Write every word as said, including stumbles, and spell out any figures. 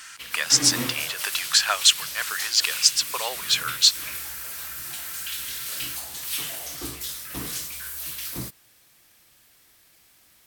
Guests indeed at the Duke's house were never his guests, but always hers.